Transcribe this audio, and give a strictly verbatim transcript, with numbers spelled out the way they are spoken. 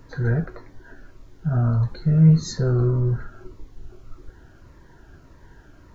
Correct. Okay, so